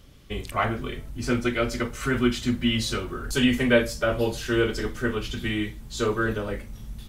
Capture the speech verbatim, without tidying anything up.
privately. You said it's like it's like a privilege to be sober. So do you think that's that holds true, that it's like a privilege to be sober and to like